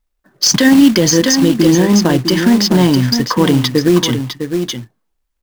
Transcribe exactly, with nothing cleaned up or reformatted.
Stony deserts may be known by different names according to the region.